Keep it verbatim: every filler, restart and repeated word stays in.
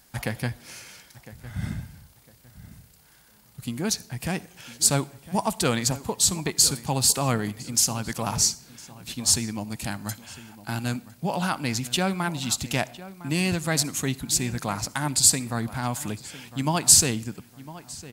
Okay, okay. Okay, okay. Looking good, okay. So what I've done is I've put some bits of polystyrene inside the glass, if you can see them on the camera. And um, what will happen is if Joe manages to get near the resonant frequency of the glass and to sing very powerfully, you might see that the